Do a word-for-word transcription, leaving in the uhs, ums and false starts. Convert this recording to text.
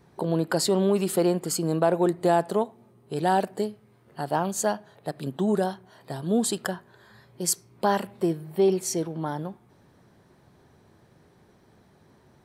comunicación muy diferente. Sin embargo, el teatro, el arte, la danza, la pintura, la música, es parte del ser humano